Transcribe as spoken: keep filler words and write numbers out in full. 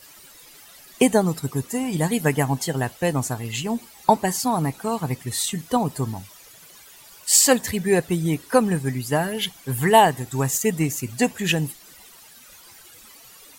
Et d'un autre côté, il arrive à garantir la paix dans sa région en passant un accord avec le sultan ottoman. Seul tribut à payer comme le veut l'usage, Vlad doit céder ses deux plus jeunes